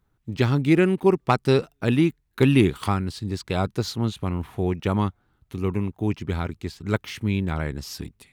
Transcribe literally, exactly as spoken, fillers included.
جہانگیرن کوٚر پتہٕ علی کُلی خان سٕنٛدِس قیادتس منٛز پنُن فوج جمع تہٕ لوٚڑُن کوچ بہار کِس لکشمی نارائنس سۭتۍ۔